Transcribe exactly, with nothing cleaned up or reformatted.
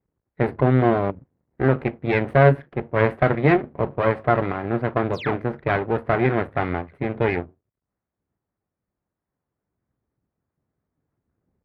Es como lo que piensas que puede estar bien o puede estar mal. No sé, cuando piensas que algo está bien o está mal, siento yo.